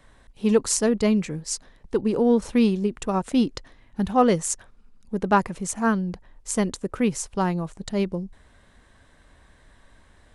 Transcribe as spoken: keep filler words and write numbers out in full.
He looked so dangerous that we all three leaped to our feet, and Hollis, with the back of his hand, sent the crease flying off the table.